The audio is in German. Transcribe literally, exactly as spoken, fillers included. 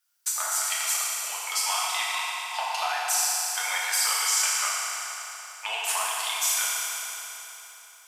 Hotlines, irgendwelche Service Center, Notfalldienste.